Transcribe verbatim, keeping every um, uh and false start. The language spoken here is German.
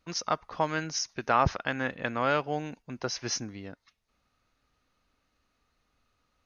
Kooperationsabkommens bedarf eine Erneuerung, und das wissen wir.